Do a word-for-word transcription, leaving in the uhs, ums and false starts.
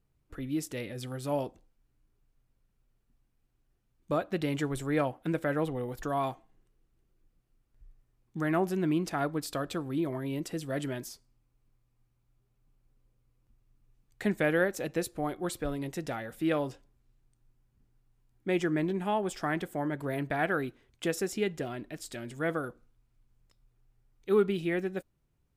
previous day as a result. But the danger was real, and the Federals would withdraw. Reynolds, in the meantime, would start to reorient his regiments. Confederates at this point were spilling into Dyer Field. Major Mendenhall was trying to form a grand battery, just as he had done at Stones River. It would be here that the